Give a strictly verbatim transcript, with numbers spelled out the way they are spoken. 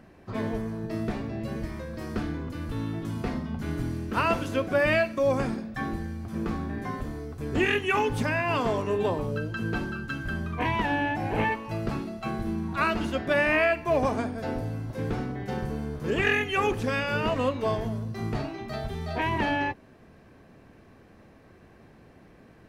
I'm just a bad boy in your town alone. I'm just a bad boy in your town alone.